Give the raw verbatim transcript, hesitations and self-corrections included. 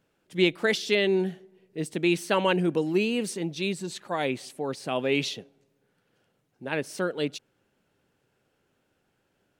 To be a Christian is to be someone who believes in Jesus Christ for salvation. And that is certainly true.